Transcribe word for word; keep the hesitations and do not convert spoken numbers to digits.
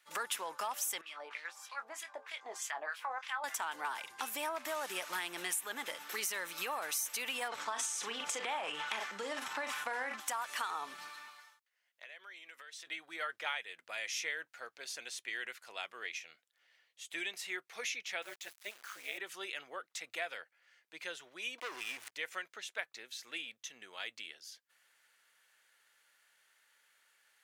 virtual golf simulators, or visit the fitness center for a Peloton ride. Availability at Langham is limited. Reserve your Studio Plus suite today at live preferred dot com. At Emory University, we are guided by a shared purpose and a spirit of collaboration. Students here push each other to think creatively and work together because we believe different perspectives lead to new ideas.